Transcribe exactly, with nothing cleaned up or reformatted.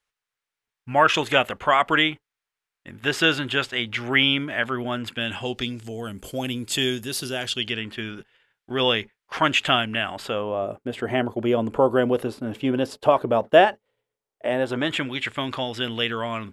Marshall's got the property. And this isn't just a dream everyone's been hoping for and pointing to. This is actually getting to really crunch time now. So uh, Mister Hamrick will be on the program with us in a few minutes to talk about that. And as I mentioned, we'll get your phone calls in later on